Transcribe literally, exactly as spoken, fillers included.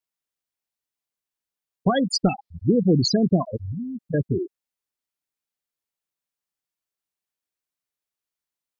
Right stop. Go for the center of the circle.